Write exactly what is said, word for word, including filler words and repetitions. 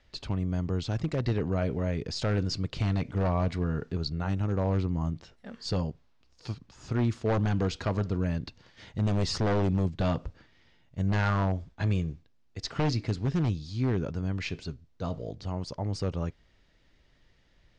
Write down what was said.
to twenty members. I think I did it right where I started in this mechanic garage where it was nine hundred dollars a month. Yep. So th- three, four members covered the rent. And then we slowly moved up. And now, I mean, it's crazy because within a year, the memberships have doubled. It's almost, almost up to like